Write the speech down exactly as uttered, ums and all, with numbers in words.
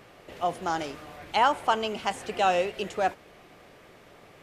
of money. Our funding has to go into our